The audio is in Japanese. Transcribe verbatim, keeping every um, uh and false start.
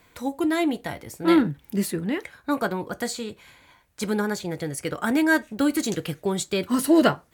遠くないみたいですね、うん、ですよね。なんかの私自分の話になっちゃうんですけど、姉がドイツ人と結婚して、あ、そうだ、